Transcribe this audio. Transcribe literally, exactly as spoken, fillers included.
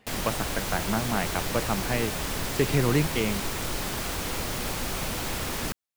อุปสรรคต่างๆมากมายครับก็ทำให้ เจ เค Rowling เอง